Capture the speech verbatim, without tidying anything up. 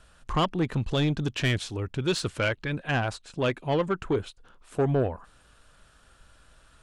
promptly complained to the Chancellor to this effect and asked, like Oliver Twist, for more.